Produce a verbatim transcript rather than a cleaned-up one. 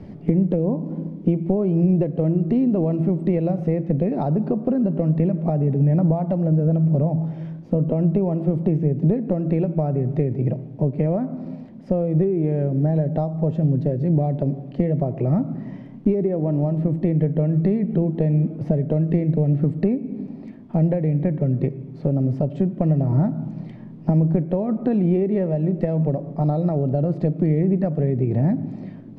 Into இப்போது இந்த twenty இந்த ஒன் ஃபிஃப்டி எல்லாம் சேர்த்துட்டு அதுக்கப்புறம் இந்த டுவெண்ட்டியில் பாதி எடுக்கணும். ஏன்னா பாட்டம்லேருந்து தானே போகிறோம். ஸோ டுவெண்ட்டி ஒன் ஃபிஃப்டி சேர்த்துட்டு டுவெண்ட்டியில் பாதி எடுத்து எழுதிக்கிறோம். ஓகேவா? ஸோ இது மேலே டாப் போர்ஷன் முடிச்சாச்சு. பாட்டம் கீழே பார்க்கலாம். Area one one fifty into twenty two ten sorry twenty into one fifty hundred into twenty. So நம்ம சப்ஸ்டியூட் பண்ணனா நமக்கு டோட்டல் ஏரியா வேல்யூ தேவைப்படும். அதனால் நான் ஒரு தடவை ஸ்டெப்பு எழுதிட்டு அப்புறம் எழுதிக்கிறேன்.